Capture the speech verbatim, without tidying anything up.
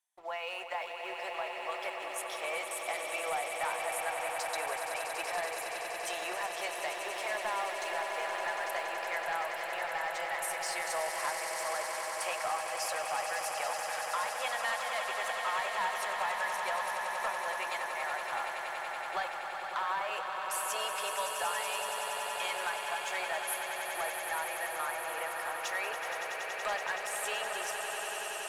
way that you can like look at these kids and be like, that has nothing to do with me? Because do you have kids that you care about? Do you have family members that you care about? Can you imagine at six years old having to like take on this survivor's guilt? I can't imagine it because I have survivor's guilt from living in America. Like, I see people dying in my country that's like not even my native country, but I'm seeing these